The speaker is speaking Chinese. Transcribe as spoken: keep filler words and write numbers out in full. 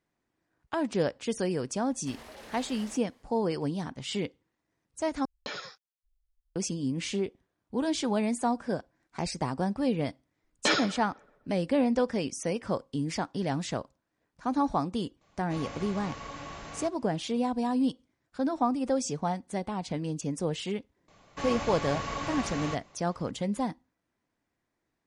二者之所以有交集，还是一件颇为文雅的事。在唐流行吟诗，无论是文人骚客还是达官贵人，基本上每个人都可以随口吟上一两首。堂堂皇帝当然也不例外。先不管诗押不押韵，很多皇帝都喜欢在大臣面前作诗，可以获得大臣们的交口称赞。